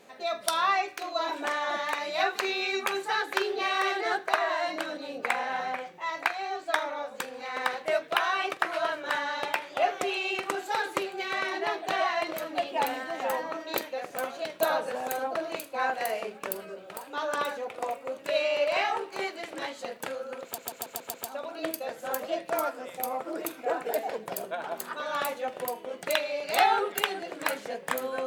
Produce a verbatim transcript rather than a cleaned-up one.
Teu pai, tua mãe, eu vivo sozinha, não tenho ninguém. Adeus, ó Rosinha. Teu pai, tua mãe, eu vivo sozinha, não tenho ninguém. Sou bonita, sou jeitosa, sou delicada e tudo. Malaja o pouco ter, é um que desmancha tudo. Sou bonita, sou jeitosa, sou delicada e tudo. Malaja o pouco ter, é um que desmancha tudo.